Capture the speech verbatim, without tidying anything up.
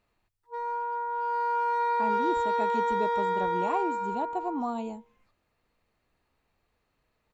Алиса, как я тебя поздравляю с девятого мая.